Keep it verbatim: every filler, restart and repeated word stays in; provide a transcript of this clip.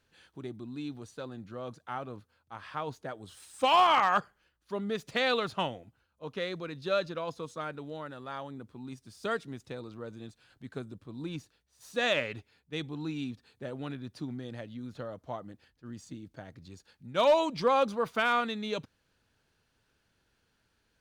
who they believe was selling drugs out of a house that was far from Miss Taylor's home. Okay, but a judge had also signed a warrant allowing the police to search Miss Taylor's residence because the police said they believed that one of the two men had used her apartment to receive packages. No drugs were found in the apartment.